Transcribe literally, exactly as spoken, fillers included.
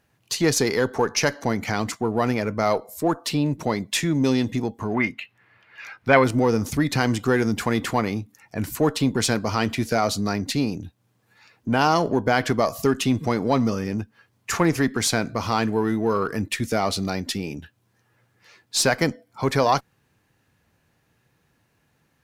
T S A airport checkpoint counts were running at about fourteen point two million people per week. That was more than three times greater than twenty twenty and fourteen percent behind two thousand nineteen. Now we're back to about thirteen point one million, twenty-three percent behind where we were in two thousand nineteen. Second, hotel occupancy.